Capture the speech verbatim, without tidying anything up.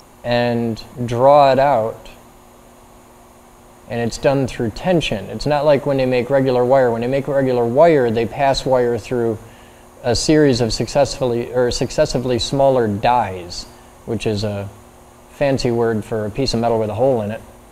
and draw it out. And it's done through tension. It's not like when they make regular wire. When they make regular wire, they pass wire through a series of successfully or successively smaller dies, which is a fancy word for a piece of metal with a hole in it.